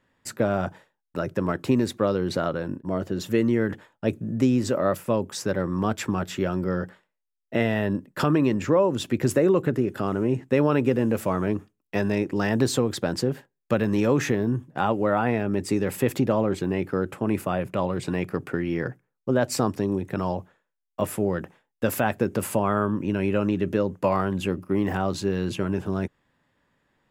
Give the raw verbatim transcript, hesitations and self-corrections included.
Uh, like the Martinez brothers out in Martha's Vineyard. Like these are folks that are much, much younger and coming in droves because they look at the economy. They want to get into farming and they land is so expensive. But in the ocean, out where I am, it's either fifty dollars an acre or twenty-five dollars an acre per year. Well, that's something we can all afford. The fact that the farm, you know, you don't need to build barns or greenhouses or anything like that.